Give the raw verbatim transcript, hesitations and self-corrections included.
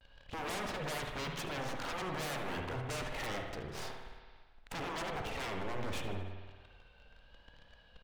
He wanted that which is conglomerated of both characters. For him all became Englishmen.